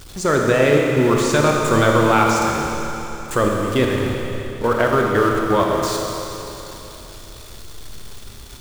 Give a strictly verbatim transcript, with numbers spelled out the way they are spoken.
These are they who were set up from everlasting, from the beginning, or ever the earth was.